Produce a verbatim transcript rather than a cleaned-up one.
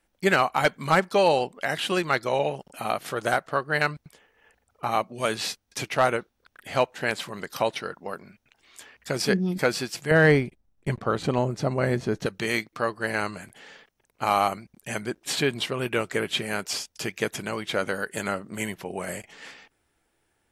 You know, I, my goal, actually my goal uh, for that program uh, was to try to help transform the culture at Wharton. Because it, mm-hmm. because it's very impersonal in some ways. It's a big program, and um, and the students really don't get a chance to get to know each other in a meaningful way.